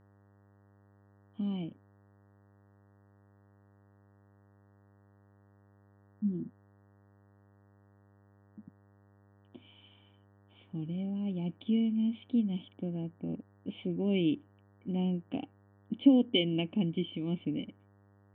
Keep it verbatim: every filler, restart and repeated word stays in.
はい。うん。それは野球が好きな人だと、すごい、なんか、頂点な感じしますね。